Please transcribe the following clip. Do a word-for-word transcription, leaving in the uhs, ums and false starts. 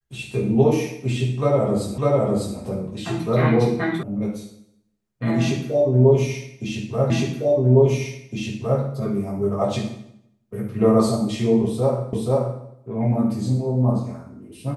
İşte loş ışıklar arasında, arasında tabii ışıklar loş, evet. Yani ışıklar loş ışıklar, ışıklar loş ışıklar tabii yani böyle açık böyle floresan bir şey olursa olursa romantizm olmaz yani biliyorsun.